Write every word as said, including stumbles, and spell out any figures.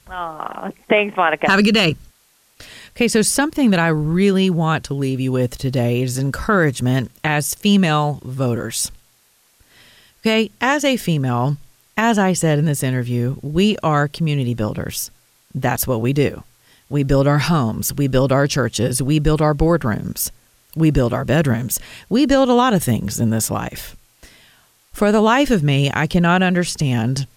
Aw, thanks, Monica. Have a good day. Okay, so something that I really want to leave you with today is encouragement as female voters. Okay, as a female, as I said in this interview, we are community builders. That's what we do. We build our homes. We build our churches. We build our boardrooms. We build our bedrooms. We build a lot of things in this life. For the life of me, I cannot understand